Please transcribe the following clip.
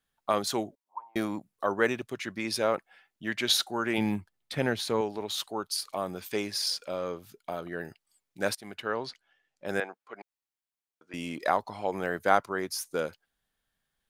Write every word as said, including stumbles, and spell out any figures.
Um, so when you are ready to put your bees out, you're just squirting ten or so little squirts on the face of uh, your nesting materials, and then putting the alcohol in there evaporates, the